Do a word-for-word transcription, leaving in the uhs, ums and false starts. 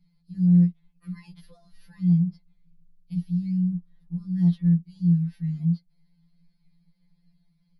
your grateful friend, if you will let her be your friend.